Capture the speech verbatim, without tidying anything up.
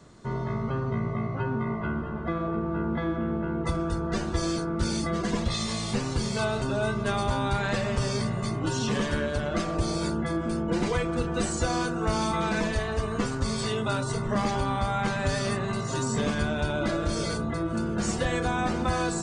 Another night was shared, awake with the sunrise. To my surprise, you said, stay by my